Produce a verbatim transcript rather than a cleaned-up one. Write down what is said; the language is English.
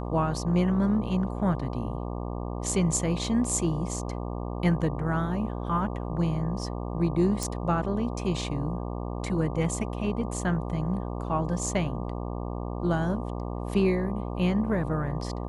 was minimum in quantity. Sensation ceased, and the dry, hot winds reduced bodily tissue to a desiccated something called a saint, loved, feared, and reverenced